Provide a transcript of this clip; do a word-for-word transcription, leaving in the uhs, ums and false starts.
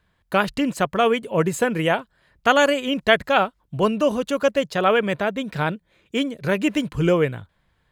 ᱠᱟᱥᱴᱤᱱ ᱥᱟᱯᱲᱟᱣᱤᱡ ᱚᱰᱤᱥᱚᱱ ᱨᱮᱭᱟᱜ ᱛᱟᱞᱟᱨᱮ ᱤᱧ ᱴᱟᱴᱠᱟ ᱵᱚᱱᱫᱚ ᱦᱚᱪᱚ ᱠᱟᱛᱮ ᱪᱟᱞᱟᱣᱮ ᱢᱮᱛᱟᱫᱤᱧ ᱠᱷᱟᱱ ᱤᱧ ᱨᱟᱹᱜᱤᱛᱮᱧ ᱯᱷᱩᱞᱟᱹᱣ ᱮᱱᱟ ᱾